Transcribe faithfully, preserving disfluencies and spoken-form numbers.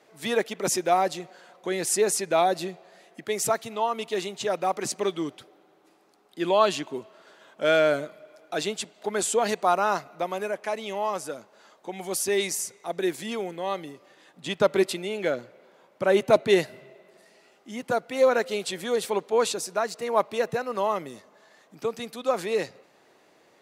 vir aqui para a cidade, conhecer a cidade e pensar que nome que a gente ia dar para esse produto. E lógico, é, a gente começou a reparar da maneira carinhosa como vocês abreviam o nome de Itapetininga para Itapê. E Itapê, a hora que a gente viu, a gente falou, poxa, a cidade tem o A P até no nome, então tem tudo a ver.